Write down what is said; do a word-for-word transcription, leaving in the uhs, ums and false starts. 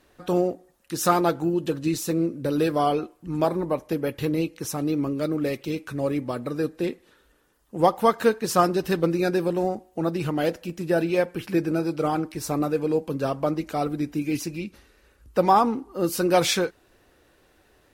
ਤੋਂ ਕਿਸਾਨ ਆਗੂ ਜਗਜੀਤ ਸਿੰਘ ਡੱਲੇਵਾਲ ਮਰਨ ਵਰਤੇ ਬੈਠੇ ਨੇ ਕਿਸਾਨੀ ਮੰਗਾਂ ਨੂੰ ਲੈ ਕੇ ਖਨੌਰੀ ਬਾਰਡਰ ਦੇ ਉੱਤੇ। ਵੱਖ-ਵੱਖ ਕਿਸਾਨ ਜਥੇਬੰਦੀਆਂ ਦੇ ਵੱਲੋਂ ਉਹਨਾਂ ਦੀ ਹਮਾਇਤ ਕੀਤੀ ਜਾ ਰਹੀ ਹੈ। ਪਿਛਲੇ ਦਿਨਾਂ ਦੇ ਦੌਰਾਨ ਕਿਸਾਨਾਂ ਦੇ ਵੱਲੋਂ ਪੰਜਾਬ ਬੰਦ ਦੀ ਕਾਲ ਵੀ ਦਿੱਤੀ ਗਈ ਸੀਗੀ। ਤਮਾਮ ਸੰਘਰਸ਼